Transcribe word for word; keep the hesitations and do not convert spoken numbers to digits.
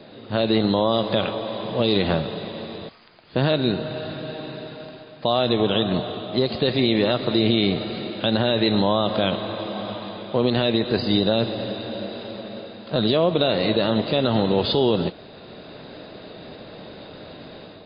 هذه المواقع غيرها. فهل طالب العلم يكتفي بأخذه عن هذه المواقع ومن هذه التسجيلات؟ الجواب لا. إذا أمكنه الوصول